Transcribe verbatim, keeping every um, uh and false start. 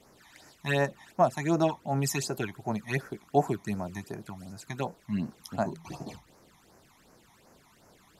えー、まあ先ほどお見せした通りここに F、オフって今出てると思うんですけど、うん、はい。